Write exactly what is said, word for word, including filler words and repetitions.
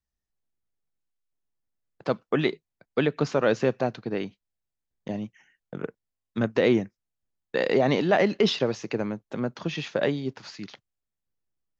طب قول لي قول لي القصة الرئيسية بتاعته كده ايه يعني، ب- مبدئيا يعني، لا القشرة بس كده، ما ت- ما تخشش في اي تفصيل.